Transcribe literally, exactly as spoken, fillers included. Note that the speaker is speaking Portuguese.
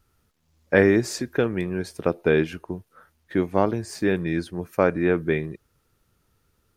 É esse caminho estratégico que o valencianismo faria bem